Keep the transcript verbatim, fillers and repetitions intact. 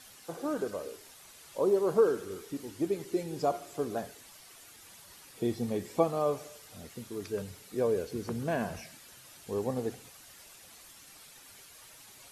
I've heard about it. Oh, you ever heard of people giving things up for Lent? Occasionally made fun of. I think it was in, oh yes, it was in MASH, where one of the